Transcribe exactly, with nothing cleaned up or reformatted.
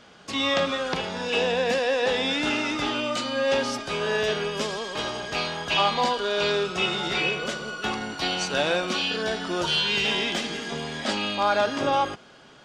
Amore mio, sempre così, para la